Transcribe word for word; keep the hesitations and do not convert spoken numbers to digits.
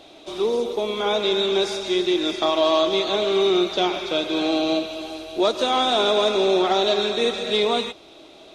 يصدوكم عن المسجد الحرام أن تعتدوا وتعاونوا على البر والتقوى